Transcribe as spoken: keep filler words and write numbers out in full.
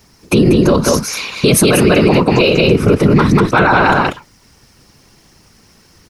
tintitos y eso permite como que disfruten más tu paladar.